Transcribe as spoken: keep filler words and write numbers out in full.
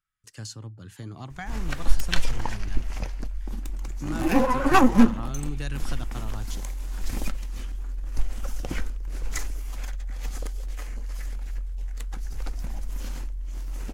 كأس أوروبا ألفين وأربعة والمباراة خسرت الميلان. ما بعد المدرب خذ قرارات جد.